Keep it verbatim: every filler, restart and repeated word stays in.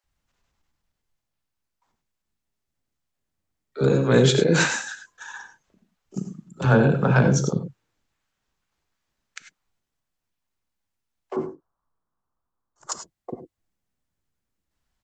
ماشي. نحاس.